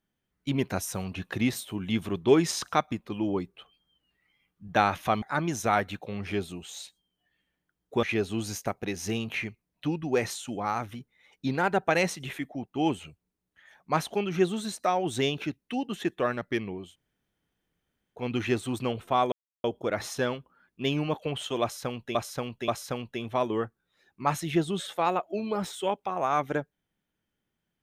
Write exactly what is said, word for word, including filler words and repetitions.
Imitação de Cristo, livro dois, capítulo oito. Da amizade com Jesus. Quando Jesus está presente, tudo é suave e nada parece dificultoso. Mas quando Jesus está ausente, tudo se torna penoso. Quando Jesus não fala ao coração, nenhuma consolação tem, ação, tem, ação tem valor. Mas se Jesus fala uma só palavra,